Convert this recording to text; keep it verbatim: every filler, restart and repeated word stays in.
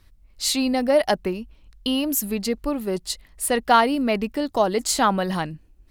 ਸ੍ਰੀਨਗਰ ਅਤੇ ਏਮਸ ਵਿਜੈਪੁਰ ਵਿੱਚ ਸਰਕਾਰੀ ਮੈਡੀਕਲ ਕਾਲਜ ਸ਼ਾਮਲ ਹਨ।